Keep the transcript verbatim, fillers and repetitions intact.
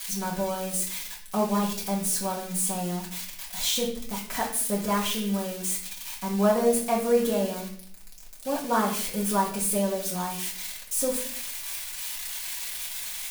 my boys, a white and swelling sail, a ship that cuts the dashing waves and weathers every gale. What life is like a sailor's life, so